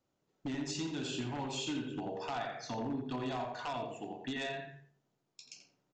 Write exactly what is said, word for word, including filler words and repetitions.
年轻的时候是左派，走路都要靠左边。